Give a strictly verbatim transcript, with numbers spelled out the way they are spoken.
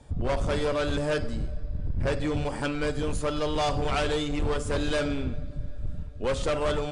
وخير الهدي هدي محمد صلى الله عليه وسلم وشر الأمور